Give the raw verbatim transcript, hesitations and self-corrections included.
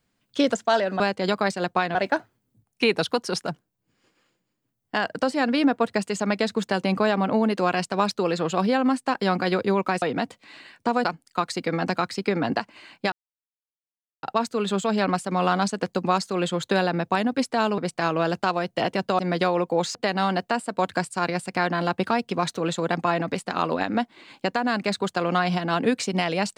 Kiitos paljon. Ja jokaiselle paino. Marika. Kiitos kutsusta. Tosiaan viime podcastissa me keskusteltiin Kojamon uunituoreesta vastuullisuusohjelmasta, jonka julkaisi toimet tavoite kaksikymmentä kaksikymmentä. Ja vastuullisuusohjelmassa me ollaan asetettu vastuullisuustyöllemme painopistealueelle tavoitteet ja toimme joulukuussa. Teena on, että tässä podcast-sarjassa käydään läpi kaikki vastuullisuuden painopistealueemme. Ja tänään keskustelun aiheena on yksi neljästä